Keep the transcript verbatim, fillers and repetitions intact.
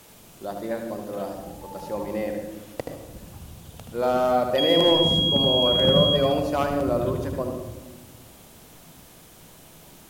las ligas contra la explotación minera. La tenemos como alrededor de once años la lucha con,